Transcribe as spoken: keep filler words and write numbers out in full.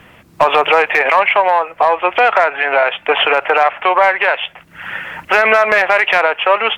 آزادراه تهران شمال و آزادراه قزوین رشت به صورت رفت و برگشت. ضمناً محور کرج چالوس